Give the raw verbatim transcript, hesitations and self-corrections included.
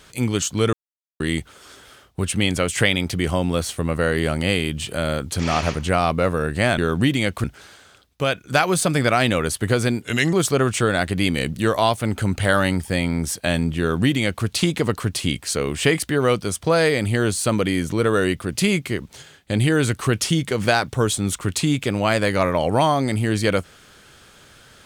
English literacy, which means I was training to be homeless from a very young age, uh, to not have a job ever again. You're reading a... But that was something that I noticed, because in, in English literature and academia, you're often comparing things and you're reading a critique of a critique. So Shakespeare wrote this play, and here's somebody's literary critique, and here's a critique of that person's critique and why they got it all wrong, and here's yet a...